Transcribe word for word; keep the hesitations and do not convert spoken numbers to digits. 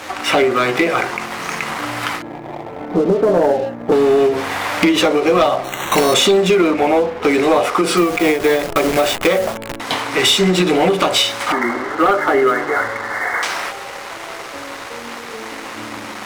幸いである。元のギリシャ語ではこの信じる者というのは複数形でありまして、信じる者たちは幸いである。